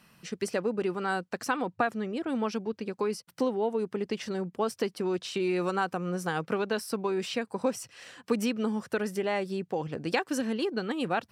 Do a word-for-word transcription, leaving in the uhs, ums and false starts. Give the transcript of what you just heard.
що після виборів вона так само певною мірою може бути якоюсь впливовою політичною постаттю, чи вона там, не знаю, приведе з собою ще когось подібного, хто розділяє її погляди. Як взагалі до неї варто